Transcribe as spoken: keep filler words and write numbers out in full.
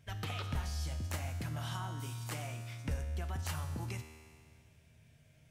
다시 백 하면 홀리데이 느껴봐 천국의